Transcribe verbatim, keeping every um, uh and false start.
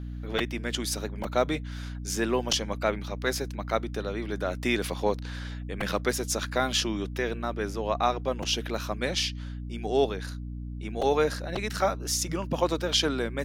והייתי מת שהוא ישחק במכבי. זה לא מה שמכבי מחפשת. מכבי תל אביב לדעתי לפחות מחפשת שחקן שהוא יותר נע באזור הארבע, נושק לחמש, עם אורך. עם אורך, אני אגיד לך, סגנון פחות או יותר של